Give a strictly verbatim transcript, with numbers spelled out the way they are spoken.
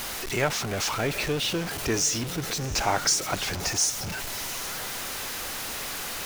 Er von der Freikirche der Siebenten-Tags-Adventisten.